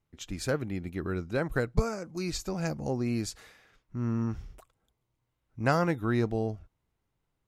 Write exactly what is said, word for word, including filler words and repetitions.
H D seventy to get rid of the Democrat, but we still have all these hmm, non-agreeable